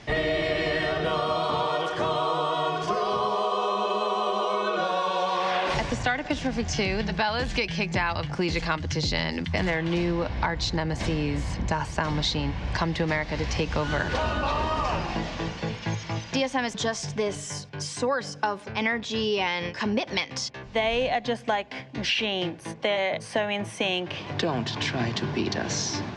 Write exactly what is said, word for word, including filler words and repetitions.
At the start of Pitch Perfect two, the Bellas get kicked out of collegiate competition, and their new arch nemesis, Das Sound Machine, come to America to take over. D S M is just this source of energy and commitment. They are just like machines. They're so in sync. Don't try to beat us.